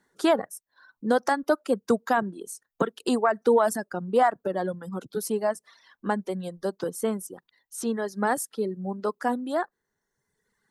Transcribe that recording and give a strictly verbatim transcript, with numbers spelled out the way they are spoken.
quieras. No tanto que tú cambies, porque igual tú vas a cambiar, pero a lo mejor tú sigas manteniendo tu esencia, sino es más que el mundo cambia